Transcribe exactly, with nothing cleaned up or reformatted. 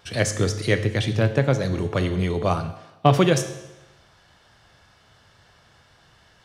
eszközt értékesítettek az Európai Unióban. A fogyaszt...